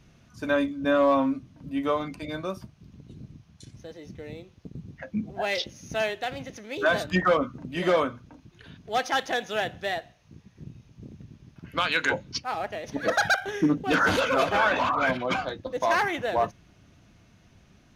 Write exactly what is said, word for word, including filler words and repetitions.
So now, now, um, you go in King Endless? Says he's green. Wait, so that means it's me Nash, then. you go in. You yeah. go in. Watch how it turns red, bet. No, you're good. Oh, okay. Wait, it's Harry then.